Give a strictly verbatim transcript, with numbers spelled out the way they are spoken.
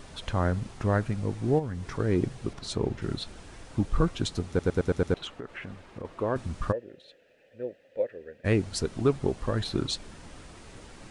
this time driving a roaring trade with the soldiers, who purchased of the, the, the, the, the description of garden produce, milk, butter, and eggs at liberal prices.